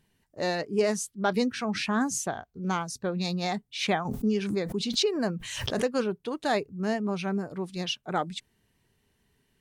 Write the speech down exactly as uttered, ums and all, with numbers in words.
jest, ma większą szansę na spełnienie się niż w wieku dziecinnym. Dlatego, że tutaj my możemy również robić